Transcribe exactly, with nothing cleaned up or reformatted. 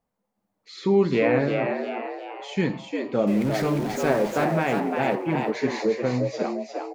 苏联逊的名声在丹麦以外并不是十分响。